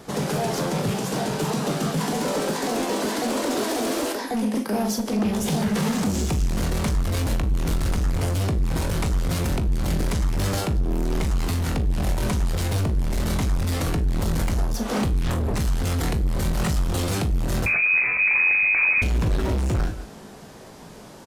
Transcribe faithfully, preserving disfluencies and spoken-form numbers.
I think the girls with their nails done.